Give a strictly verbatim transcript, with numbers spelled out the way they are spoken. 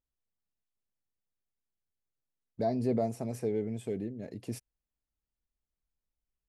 Bence ben sana sebebini söyleyeyim ya. İkisi